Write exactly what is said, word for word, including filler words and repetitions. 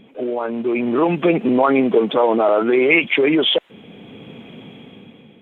Cuando irrumpen no han encontrado nada. De hecho, ellos